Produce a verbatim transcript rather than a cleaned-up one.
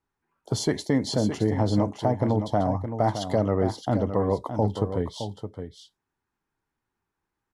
The sixteenth century has an octagonal tower, bas galleries and a Baroque altarpiece.